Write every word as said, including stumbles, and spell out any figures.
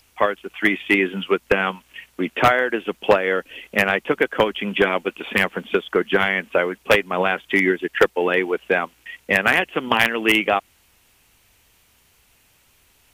parts of three seasons with them, retired as a player, and I took a coaching job with the San Francisco Giants. I played my last two years at triple A with them, and I had some minor league